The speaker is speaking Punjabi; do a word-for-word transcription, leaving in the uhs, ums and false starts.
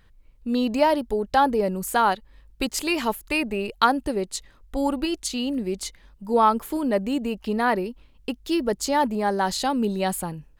ਮੀਡੀਆ ਰਿਪੋਰਟਾਂ ਦੇ ਅਨੁਸਾਰ, ਪਿਛਲੇ ਹਫ਼ਤੇ ਦੇ ਅੰਤ ਵਿੱਚ ਪੂਰਬੀ ਚੀਨ ਵਿੱਚ ਗੁਆਂਗਫੂ ਨਦੀ ਦੇ ਕਿਨਾਰੇ ਇੱਕੀ ਬੱਚਿਆਂ ਦੀਆਂ ਲਾਸ਼ਾਂ ਮਿਲੀਆਂ ਸਨ।